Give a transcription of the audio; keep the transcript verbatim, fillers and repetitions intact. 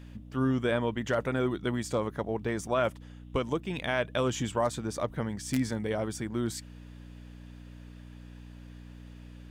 through the M L B draft. I know that we still have a couple of days left, but looking at L S U's roster this upcoming season, they obviously lose